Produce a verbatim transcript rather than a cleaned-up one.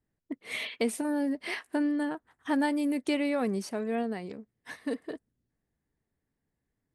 え、そんな、そんな鼻に抜けるように喋らないよ。